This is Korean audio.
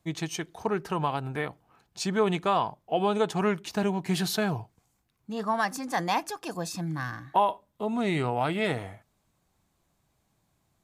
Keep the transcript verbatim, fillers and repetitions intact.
재취해 코를 틀어 막았는데요. 집에 오니까 어머니가 저를 기다리고 계셨어요. 네 고마 진짜 내쫓기고 싶나? 어, 어머니요, 와예.